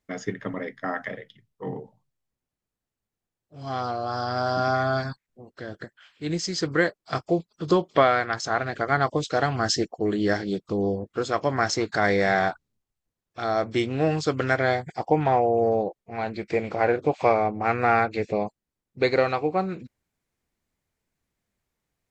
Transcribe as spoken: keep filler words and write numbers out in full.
jelasin ke mereka kayak gitu. Walah, oke oke. Ini sih sebenernya aku tuh penasaran ya, karena kan aku sekarang masih kuliah gitu. Terus aku masih kayak eh, bingung sebenarnya. Aku mau ngelanjutin karir tuh ke mana gitu. Background aku kan